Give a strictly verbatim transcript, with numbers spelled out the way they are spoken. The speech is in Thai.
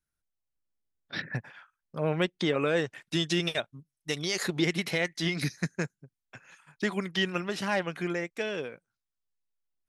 เออไม่เกี่ยวเลยจริงๆอ่ะอย่างนี้คือเบียร์ที่แท้จริงที่คุณกินมันไม่ใช่มันคือเลเกอร์